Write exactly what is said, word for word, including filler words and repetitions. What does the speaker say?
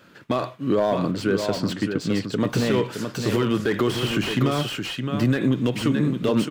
Maar, ja, maar dat is bij Assassin's Creed ook niet echt. Maar het is zo, bijvoorbeeld bij Ghost of Tsushima, die ik moet opzoeken, dan